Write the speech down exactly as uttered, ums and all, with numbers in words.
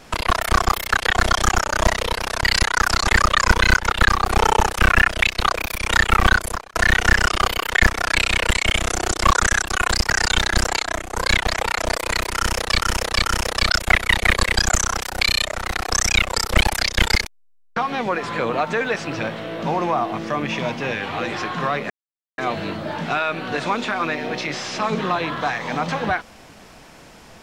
I can't remember what it's called. I do listen to it all the while. I promise you I do. I think it's a great album. Um, there's one track on it which is so laid back, and I talk about